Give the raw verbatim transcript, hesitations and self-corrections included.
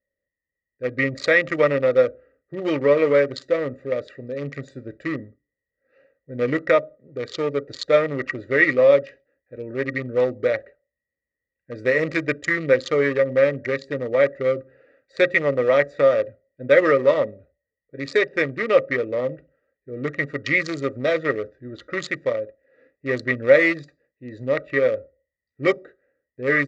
They'd been saying to one another, "Who will roll away the stone for us from the entrance to the tomb?" When they looked up, they saw that the stone, which was very large, had already been rolled back. As they entered the tomb, they saw a young man dressed in a white robe, sitting on the right side, and they were alarmed. But he said to them, "Do not be alarmed. You are looking for Jesus of Nazareth, who was crucified. He has been raised. He is not here. Look, there is